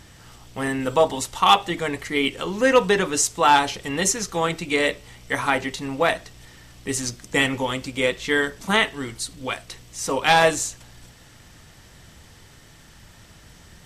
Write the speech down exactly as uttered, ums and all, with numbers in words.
When the bubbles pop, they're going to create a little bit of a splash, and this is going to get your hydroton wet. This is then going to get your plant roots wet. So as